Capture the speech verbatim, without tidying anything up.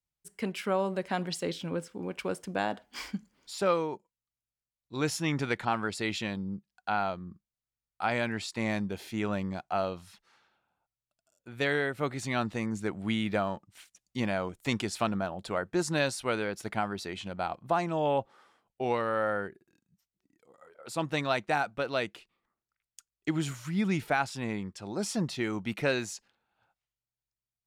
control the conversation, with which was too bad. So listening to the conversation, um, I understand the feeling of they're focusing on things that we don't, you know, think is fundamental to our business, whether it's the conversation about vinyl or, or something like that. But like, it was really fascinating to listen to because